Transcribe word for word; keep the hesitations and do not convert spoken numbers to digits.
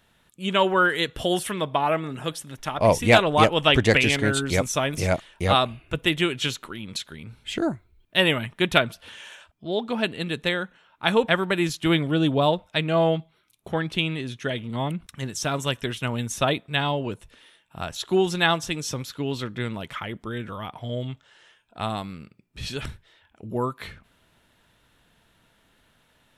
you know, where it pulls from the bottom and then hooks at the top. You oh, see yep, that a lot yep. with like projector banners yep, and signs. Yeah, yep. um, but they do it just green screen. Sure. Anyway, good times. We'll go ahead and end it there. I hope everybody's doing really well. I know quarantine is dragging on, and it sounds like there's no insight now with uh, schools announcing. Some schools are doing like hybrid or at home um, work.